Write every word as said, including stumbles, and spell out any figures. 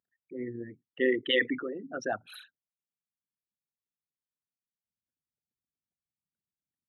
Eh, qué, qué épico, ¿eh? O sea,